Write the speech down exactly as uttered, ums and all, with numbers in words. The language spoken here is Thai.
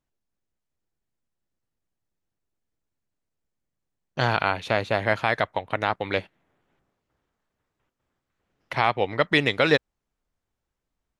อ่าอ่าใช่ใช่คล้ายๆกับของคณะผมเลยครับผมก็ปีหนึ่งก็เรียน